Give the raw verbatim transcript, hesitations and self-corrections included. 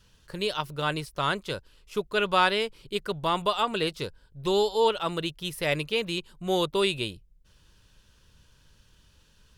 दक्खनी अफगानिस्तान च शुक्करबारें इक बंब हमले च दो होर अमरीकी सैनिकें दी मौत होई गेई।